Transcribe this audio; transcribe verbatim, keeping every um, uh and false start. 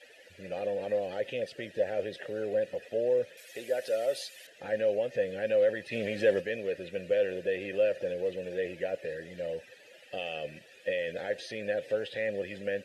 You know, I don't, I don't, I can't speak to how his career went before he got to us. I know one thing. I know every team he's ever been with has been better the day he left than it was when the day he got there. You know, um, and I've seen that firsthand. What he's meant